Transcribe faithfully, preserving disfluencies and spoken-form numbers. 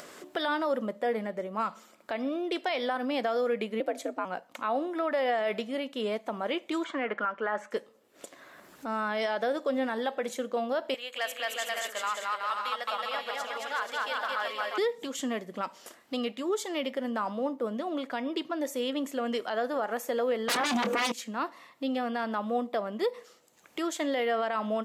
சிம்பிளான ஒரு மெத்தட் என்ன தெரியுமா, கண்டிப்பா எல்லாருமே ஏதாவது ஒரு டிகிரி படிச்சிருப்பாங்க. அவங்களோட டிகிரிக்கு ஏற்ற மாதிரி டியூஷன் எடுக்கலாம் கிளாஸ்க்கு. அதாவது கொஞ்சம் நல்லா படிச்சிருக்கவங்க பெரிய கிளாஸ் கிளாஸ் டியூஷன் எடுத்துக்கலாம். நீங்க டியூஷன் எடுக்கிற இந்த அமௌண்ட் வந்து உங்களுக்கு கண்டிப்பா இந்த சேவிங்ஸ்ல வந்து, அதாவது வர்ற செலவு எல்லாமே இருந்துச்சுன்னா நீங்க வந்து அந்த அமௌண்ட்டை வந்து டியூஷன்ல வர அமௌண்ட்